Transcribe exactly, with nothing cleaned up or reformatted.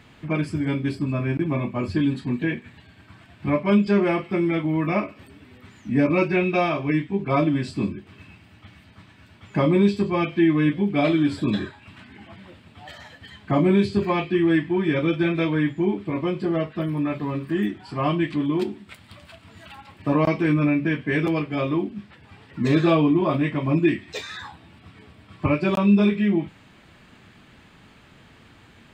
పరిస్థితి కనిపిస్తుంది అనేది మనం పరిశీలించుకుంటే ప్రపంచవ్యాప్తంగా కూడా ఎర్ర జెండా వైపు గాలి వీస్తుంది, కమ్యూనిస్టు పార్టీ వైపు గాలి వీస్తుంది. కమ్యూనిస్టు పార్టీ వైపు, ఎర్ర జెండా వైపు ప్రపంచవ్యాప్తంగా ఉన్నటువంటి శ్రామికులు, తర్వాత ఏంటంటే పేద వర్గాలు, మేధావులు, అనేక మంది ప్రజలందరికీ